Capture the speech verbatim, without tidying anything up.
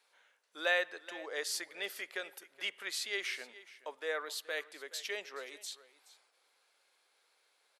led to a significant depreciation of their respective exchange rates,